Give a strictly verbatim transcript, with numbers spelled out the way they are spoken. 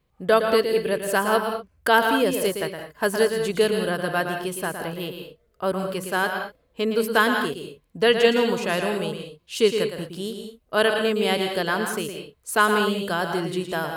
Doctor عبرت صاحب کافی عرصے تک حضرت جگر مرادآبادی کے ساتھ رہے اور ان کے ساتھ ہندوستان کے درجنوں مشاعروں میں شرکت بھی کی اور اپنے معیاری کلام سے سامعین کا دل جیتا۔